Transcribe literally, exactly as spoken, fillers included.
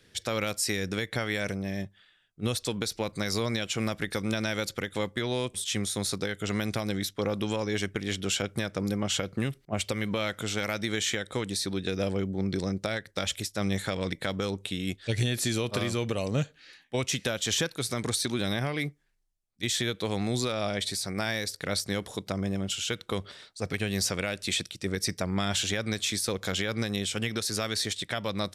reštaurácie, dve kaviarne, množstvo bezplatnej zóny a čo napríklad mňa najviac prekvapilo, s čím som sa tak akože mentálne vysporadoval, je, že prídeš do šatne a tam nemáš šatňu. Máš tam iba akože rady vešiakov, kde si ľudia dávajú bundy len tak, tašky si tam nechávali, kabelky. Tak hneď si zo tri zobral, ne? Počítače, všetko sa tam proste ľudia nehali. Išli do toho múzea a ešte sa najesť, krásny obchod, tam je neviem čo všetko, za päť hodín sa vráti, všetky tie veci tam máš, žiadne číselka, žiadne niečo, niekto si zavesí ešte kabát nad